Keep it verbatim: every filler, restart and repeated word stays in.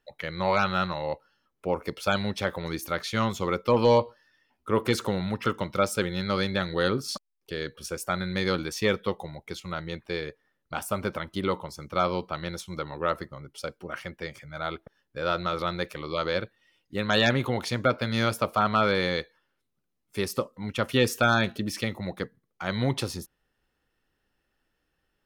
o que no ganan o porque pues hay mucha como distracción. Sobre todo, creo que es como mucho el contraste viniendo de Indian Wells, que pues están en medio del desierto, como que es un ambiente bastante tranquilo, concentrado. También es un demographic donde pues hay pura gente en general de edad más grande que los va a ver. Y en Miami como que siempre ha tenido esta fama de fiesta, mucha fiesta. En Key Biscayne como que hay muchas